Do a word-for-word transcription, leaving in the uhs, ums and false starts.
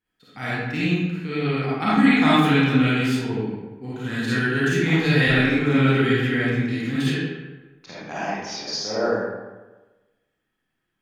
I think, uh, I'm pretty confident the Nuggets will will clinch. They're they're two games ahead. I think with another victory, I think they clinch it. Tonight's, yes, sir.